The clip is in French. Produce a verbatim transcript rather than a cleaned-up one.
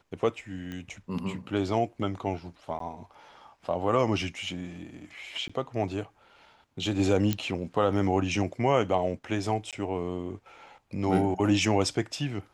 Des fois, tu, tu, tu Mhm. plaisantes même quand je... Enfin, enfin voilà, moi, j'ai, j'ai, je sais pas comment dire. J'ai des amis qui ont pas la même religion que moi, et ben on plaisante sur euh, nos Ouais. religions respectives.